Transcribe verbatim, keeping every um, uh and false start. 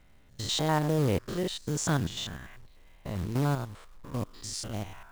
The shadow eclipsed the sunshine, and love broke despair.